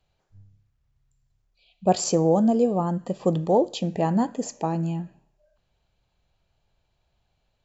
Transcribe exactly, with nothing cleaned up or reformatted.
Барселона, Леванте, футбол, чемпионат Испания.